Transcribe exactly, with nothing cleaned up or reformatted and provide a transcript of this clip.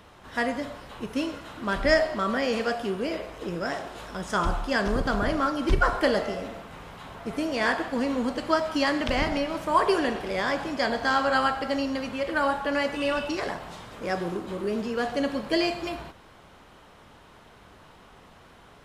හරිද? ඉතින් මට මම ඒවා කිව්වේ ඒවා සාක්ෂි අනුව තමයි මම ඉදිරිපත් කරලා තියෙන්නේ. ඉතින් එයාට කොහේ මොහොතකවත් කියන්න බෑ මේව ෆ්‍රොඩියුලන්ට් කියලා. එයා ඉතින් ජනතාව රවට්ටගෙන ඉන්න විදියට රවට්ටනවා ඇති මේවා කියලා. එයා බොරුවෙන් ජීවත් වෙන පුද්ගලයෙක් නේ.